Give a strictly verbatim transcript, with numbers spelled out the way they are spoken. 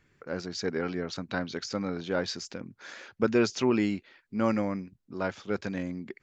as I said earlier, sometimes external G I system, but there's truly no known life-threatening